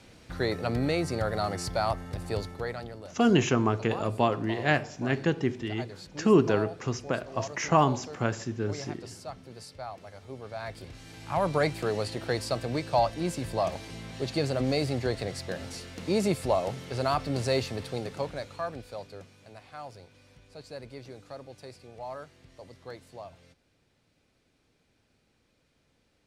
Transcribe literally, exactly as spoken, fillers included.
Create an amazing ergonomic spout that feels great on your lips. Furniture market about reacts negatively to the prospect of Trump's presidency. Have to suck through the spout like a Hoover vacuum. Our breakthrough was to create something we call Easy Flow, which gives an amazing drinking experience. Easy Flow is an optimization between the coconut carbon filter and the housing, such that it gives you incredible tasting water, but with great flow.